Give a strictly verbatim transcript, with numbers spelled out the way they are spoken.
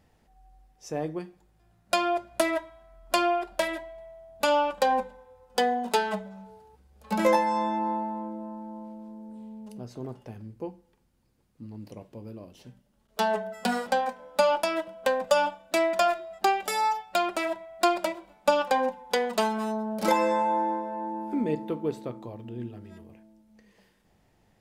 Segue. La suono a tempo, non troppo veloce. E metto questo accordo in La minore.